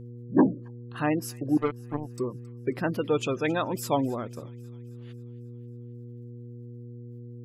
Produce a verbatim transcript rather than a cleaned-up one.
Heinz Rudolf Hopfe, bekannter deutscher Sänger und Songwriter.